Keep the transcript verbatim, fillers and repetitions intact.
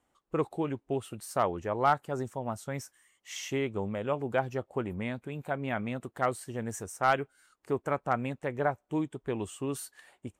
Procure o posto de saúde, é lá que as informações chegam, o melhor lugar de acolhimento e encaminhamento caso seja necessário, porque o tratamento é gratuito pelo SUS e